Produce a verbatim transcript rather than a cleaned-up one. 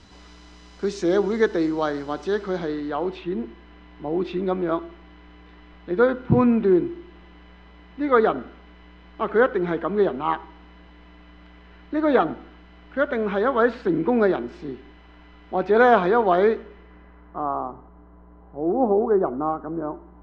佢社會嘅地位，或者佢係有錢冇錢咁樣嚟到去判斷呢個人啊，佢一定係咁嘅人啦。呢個人佢一定係一位成功嘅人士，或者咧係一位啊好好嘅人啊咁樣。